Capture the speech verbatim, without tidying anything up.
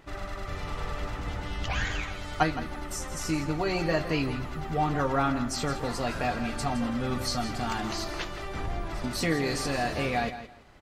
I see the way that they wander around in circles like that when you tell them to move sometimes. Some serious uh, A I